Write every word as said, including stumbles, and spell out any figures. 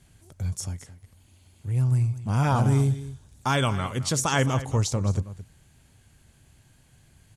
And it's like, really? Wow. Buddy? I don't know. It's just, I of course don't know the